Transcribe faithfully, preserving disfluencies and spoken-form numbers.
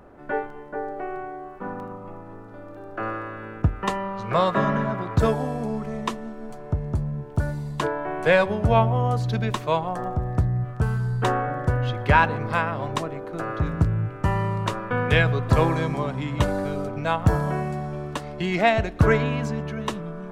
His mother never told him there were wars to be fought. She got him high on what he could do, never told him what he could not. He had a crazy dream